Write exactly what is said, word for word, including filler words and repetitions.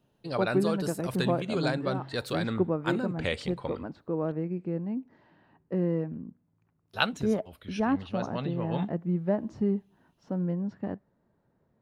Aber dann sollte es auf der Videoleinwand ja zu einem anderen Pärchen kommen. Land ist aufgeschrieben, ich weiß auch nicht warum. At vi er vant til som mennesker, at